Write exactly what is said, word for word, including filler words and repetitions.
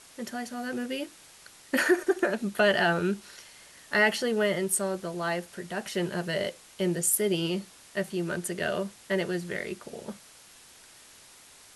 until I saw that movie. But um, I actually went and saw the live production of it in the city a few months ago, and it was very cool.